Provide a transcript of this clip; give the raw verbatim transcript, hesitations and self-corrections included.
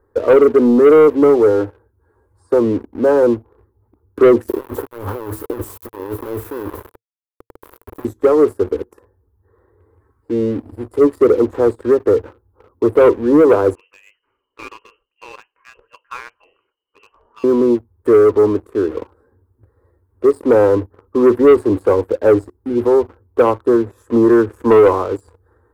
Out of the middle of nowhere, some man breaks into my house and steals my food. He's jealous of it. He, he takes it and tries to rip it without realizing extremely durable material. This man, who reveals himself as evil Doctor Schmieder Schmaraz,